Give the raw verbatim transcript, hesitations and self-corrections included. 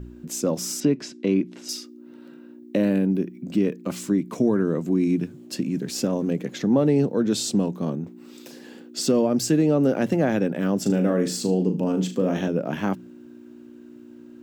sell six eighths and get a free quarter of weed to either sell and make extra money or just smoke on. So I'm sitting on the, I think I had an ounce and I'd already sold a bunch, but I had a half.